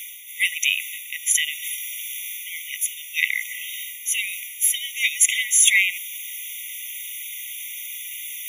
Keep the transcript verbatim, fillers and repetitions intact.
really deep instead of it's a little wider. So some of it was kind of straight.